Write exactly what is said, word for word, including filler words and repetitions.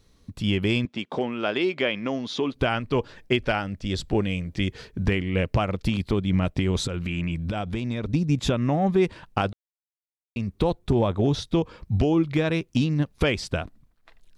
eventi con la Lega e non soltanto, e tanti esponenti del partito di Matteo Salvini. Da venerdì diciannove a ventotto agosto, Bolgare in festa.